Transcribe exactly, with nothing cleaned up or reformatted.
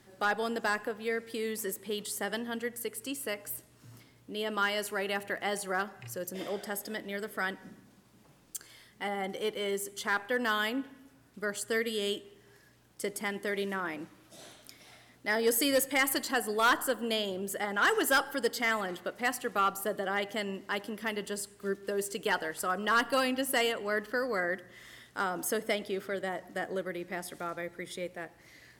Bible in the back of your pews is page seven hundred sixty-six. Nehemiah is right after Ezra, so it's in the Old Testament near the front. And it is chapter nine, verse thirty-eight to ten thirty-nine. Now you'll see this passage has lots of names, and I was up for the challenge, but Pastor Bob said that I can I can kind of just group those together. So I'm not going to say it word for word. Um, so thank you for that, that liberty, Pastor Bob. I appreciate that.